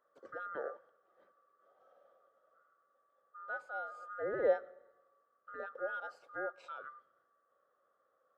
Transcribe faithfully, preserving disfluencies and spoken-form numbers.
People. This is the Black Rana Sports Show.